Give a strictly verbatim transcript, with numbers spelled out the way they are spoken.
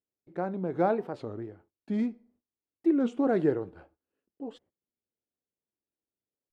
κάνει μεγάλη φασορία. Τι, τι λες τώρα, γέροντα? Πώς